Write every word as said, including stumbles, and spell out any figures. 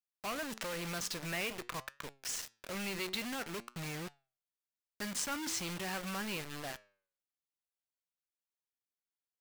Oliver thought he must have made the pocketbooks, only they did not look new, and some seemed to have money in them.